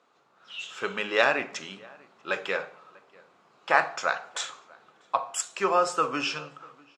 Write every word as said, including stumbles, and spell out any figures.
Familiarity, like a cataract, obscures the vision